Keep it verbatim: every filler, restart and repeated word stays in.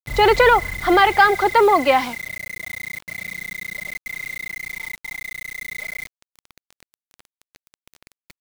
चलो चलो, हमारा काम खत्म हो गया है।